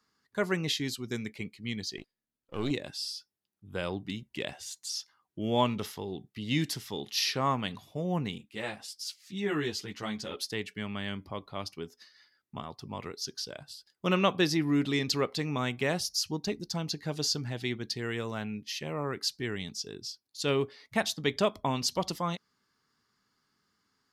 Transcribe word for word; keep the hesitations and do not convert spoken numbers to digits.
covering issues within the kink community. Oh yes, there'll be guests. Wonderful, beautiful, charming, horny guests, furiously trying to upstage me on my own podcast with mild to moderate success. When I'm not busy rudely interrupting my guests, we'll take the time to cover some heavy material and share our experiences. So catch The Big Top on Spotify,